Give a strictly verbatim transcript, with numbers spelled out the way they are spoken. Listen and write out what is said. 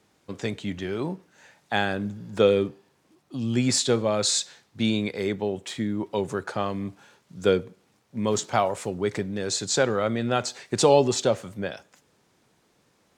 don't think you do. And the least of us being able to overcome the most powerful wickedness, et cetera. I mean, that's, it's all the stuff of myth.